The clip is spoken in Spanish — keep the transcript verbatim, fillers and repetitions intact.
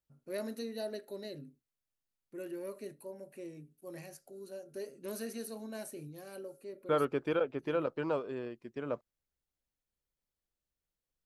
Obviamente yo ya hablé con él, pero yo veo que él como que con esa excusa, entonces, no sé si eso es una señal o qué, pero Claro, que tira, que tira la pierna, eh, que tira la